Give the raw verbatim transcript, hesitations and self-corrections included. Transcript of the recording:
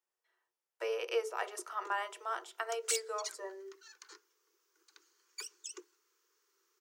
But it is that I just can't manage much, and they do go often.